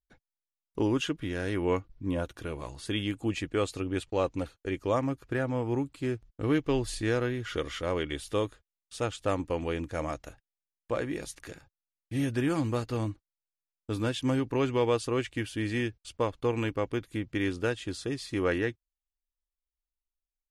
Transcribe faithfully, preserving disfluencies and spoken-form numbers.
Лучше б я его не открывал. Среди кучи пестрых бесплатных рекламок прямо в руки выпал серый шершавый листок со штампом военкомата. Повестка. Ядрен батон. Значит, мою просьбу об отсрочке в связи с повторной попыткой пересдачи сессии вояки